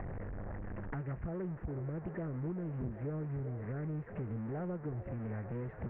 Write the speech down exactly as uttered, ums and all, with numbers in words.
Agafar la informàtica amb una il·lusió i uns ànims que semblava com si li hagués